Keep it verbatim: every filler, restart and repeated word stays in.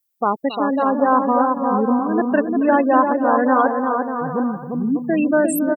पाकशालायाः निर्माणप्रक्रियायाः कारणात् अहं भीत इव अस्मि।